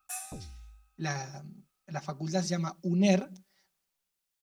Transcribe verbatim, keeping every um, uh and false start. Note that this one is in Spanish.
la, la facultad se llama UNER,